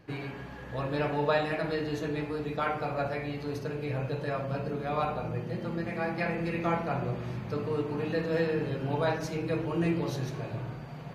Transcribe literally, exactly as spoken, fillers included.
और मेरा मोबाइल है ना, मेरे जैसे मेरे को रिकॉर्ड कर रहा था कि तो इस तरह की हरकतें अभद्र व्यवहार कर रहे थे, तो मैंने कहा कि यार इनकी रिकॉर्ड कर लो, तो पुलिस ने जो है मोबाइल छीन के फोन की कोशिश करा।